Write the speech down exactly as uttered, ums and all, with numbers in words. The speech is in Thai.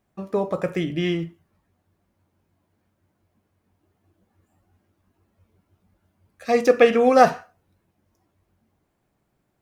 ทำตัวปกติดี ใครจะไปรู้ล่ะ